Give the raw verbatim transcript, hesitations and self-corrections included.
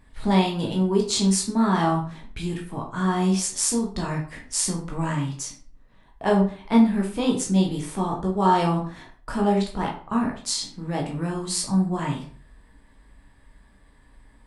playing in witching smile, beautiful eyes so dark, so bright. Oh, and her face may be thought the while colored by art, red rose on white.